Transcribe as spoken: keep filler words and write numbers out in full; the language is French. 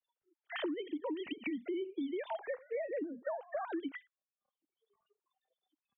Avec son difficulté, il est remplacé de Dante.